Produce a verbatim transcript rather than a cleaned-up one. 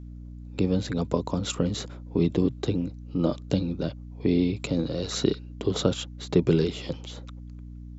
Given Singapore's constraints, we do think not think that we can accede to such stipulations.